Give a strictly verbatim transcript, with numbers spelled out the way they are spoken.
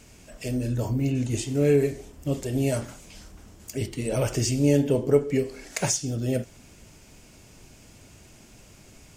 en el dos mil diecinueve no tenía este, abastecimiento propio, casi no tenía